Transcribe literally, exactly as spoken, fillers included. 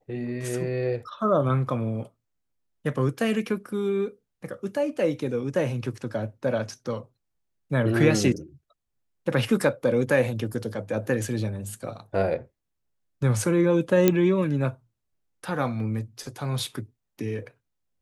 へそっえ。からなんかもう、やっぱ歌える曲、なんか歌いたいけど歌えへん曲とかあったらちょっと、なんかう悔しい。ん。やっぱ低かったら歌えへん曲とかってあったりするじゃないですか。はい。でもそれが歌えるようになったらもうめっちゃ楽しくって、